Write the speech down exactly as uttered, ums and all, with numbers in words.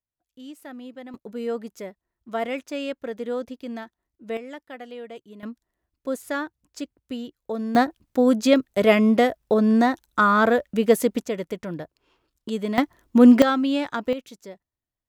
ഈ സമീപനം ഉപയോഗിച്ച് വരൾച്ചയെ പ്രതിരോധിക്കുന്ന വെള്ളക്കടലയുടെ ഇനം പുസ ചിക്പി ഒന്ന് പൂജ്യം രണ്ട് ഒന്ന് ആറ് വികസിപ്പിച്ചെടുത്തിട്ടുണ്ട്. ഇതിന് മുൻഗാമിയെ അപേക്ഷിച്ച്